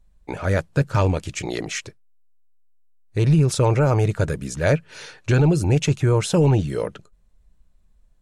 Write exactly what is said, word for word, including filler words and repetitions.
Hayatta kalmak için yemişti. elli yıl sonra Amerika'da bizler, canımız ne çekiyorsa onu yiyorduk.